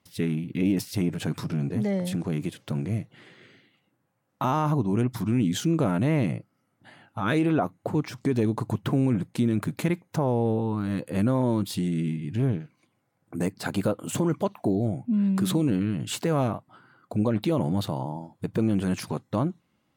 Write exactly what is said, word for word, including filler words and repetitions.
에이에스제이, 에이에스제이로 저희 부르는데 네. 그 친구가 얘기해줬던 게 아 하고 노래를 부르는 이 순간에 아이를 낳고 죽게 되고 그 고통을 느끼는 그 캐릭터의 에너지를 내 자기가 손을 뻗고 음. 그 손을 시대와 공간을 뛰어넘어서 몇백 년 전에 죽었던